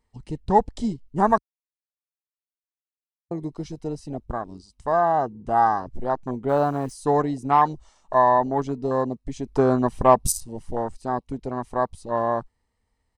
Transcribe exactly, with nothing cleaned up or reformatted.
Окей, топки! Няма до къщата да си направя. Затова, да, приятно гледане, сори, знам. А, може да напишете на Fraps в официалната Twitter на Fraps. А,